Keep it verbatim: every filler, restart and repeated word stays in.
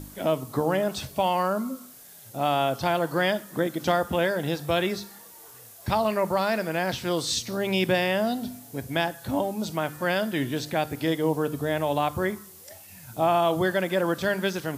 of Grant Farm. Uh, Tyler Grant, great guitar player, and his buddies. Colin O'Brien and the Nashville Stringy Band with Matt Combs, my friend, who just got the gig over at the Grand Ole Opry. Uh, we're going to get a return visit from